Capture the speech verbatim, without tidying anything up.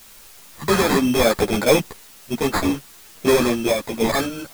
Dengan India artikel kait, you can see here in the article un